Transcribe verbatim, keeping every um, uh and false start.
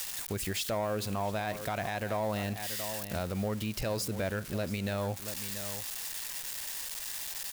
with your stars and all that. Got to add it all in. Uh, the more details, the better. Let me know. Let me know.